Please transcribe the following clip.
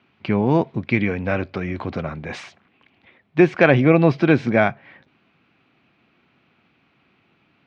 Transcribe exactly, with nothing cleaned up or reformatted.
教を受けるようになるということなんです。ですから日頃のストレスが